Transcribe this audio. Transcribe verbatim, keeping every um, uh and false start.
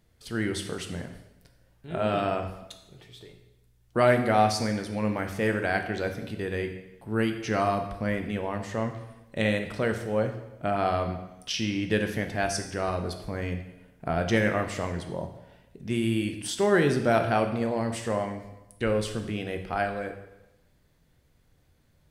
three was First Man. Mm-hmm. Uh, Interesting. Ryan Gosling is one of my favorite actors. I think he did a great job playing Neil Armstrong. And Claire Foy, um, she did a fantastic job as playing uh, Janet Armstrong as well. The story is about how Neil Armstrong goes from being a pilot